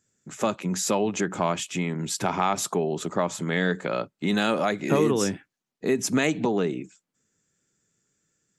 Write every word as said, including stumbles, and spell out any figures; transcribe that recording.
fucking soldier costumes to high schools across America. You know, like totally, it's, it's make believe.